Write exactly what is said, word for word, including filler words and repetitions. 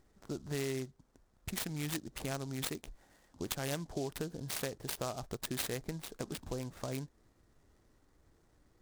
the, the piece of music, the piano music, which I imported and set to start after two seconds, it was playing fine.